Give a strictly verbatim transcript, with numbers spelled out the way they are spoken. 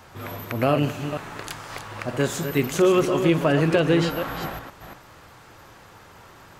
Und dann hat es den Service auf jeden Fall hinter sich.